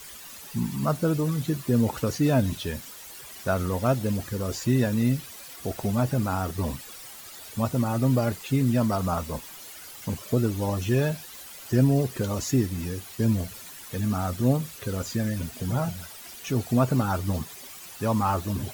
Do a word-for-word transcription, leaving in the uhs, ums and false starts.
مطلب دومی که دموکراسی یعنی چه؟ در لغت دموکراسی یعنی حکومت مردم. حکومت مردم بر کی؟ میگم بر مردم. چون خود واژه دموکراسی دیگه، دمو یعنی مردم، کراسی یعنی حکومت، چه حکومت مردم یا مردم